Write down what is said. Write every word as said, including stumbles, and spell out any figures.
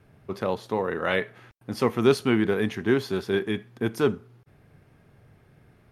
hotel story, right? And so for this movie to introduce this, it, it it's a